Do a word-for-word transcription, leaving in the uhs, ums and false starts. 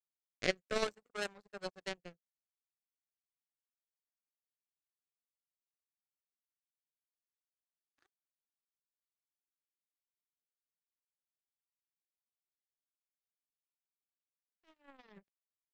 en todo ese tipo de música de los setenta.